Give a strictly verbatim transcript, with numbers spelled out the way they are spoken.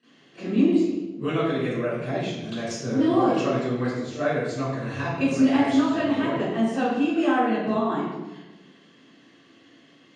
community. We're not going to get eradication, and that's the no. what we're trying to do in Western Australia. It's not going to happen. It's, it's not going to happen, and so here we are in a bind.